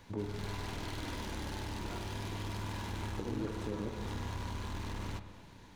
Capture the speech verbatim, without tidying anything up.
بول الاختيارات